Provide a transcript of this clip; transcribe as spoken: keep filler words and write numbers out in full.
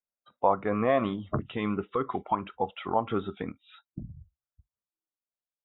Bargnani became the focal point of Toronto's offense.